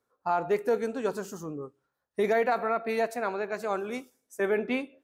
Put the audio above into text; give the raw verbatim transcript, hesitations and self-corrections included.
আর দেখতেও কিন্তু যথেষ্ট সুন্দর। এই গাড়িটা আপনারা পেয়ে যাচ্ছেন আমাদের কাছে অনলি সেভেন্টি